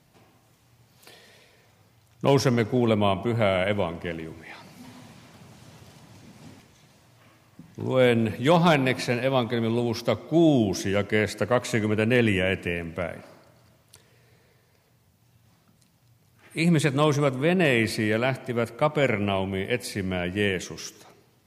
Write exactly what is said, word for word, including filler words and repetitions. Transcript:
Nousemme kuulemaan pyhää evankeliumia. Luen Johanneksen evankeliumin luvusta kuusi jakeesta kaksikymmentäneljä eteenpäin. Ihmiset nousivat veneisiin ja lähtivät Kapernaumiin etsimään Jeesusta.